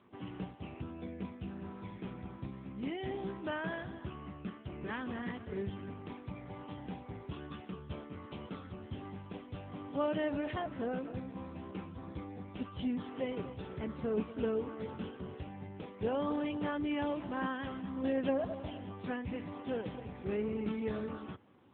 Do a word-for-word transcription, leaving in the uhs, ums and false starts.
Yeah, bye. Brown-eyed Christmas. Whatever happened to Tuesday and so slow, going on the old mine with a transistor radio.